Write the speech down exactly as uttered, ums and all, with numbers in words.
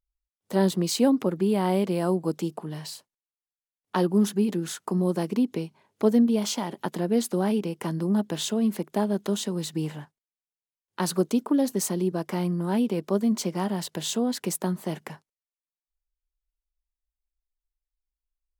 Transmisión por vía aérea ou gotículas. Algúns virus, como o da gripe, poden viaxar a través do aire cando unha persoa infectada tose ou esbirra. As gotículas de saliva caen no aire e poden chegar ás persoas que están cerca.